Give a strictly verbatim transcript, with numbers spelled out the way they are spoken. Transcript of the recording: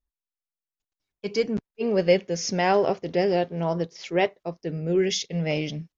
It didn't bring with it the smell of the desert nor the threat of the Moorish invasion.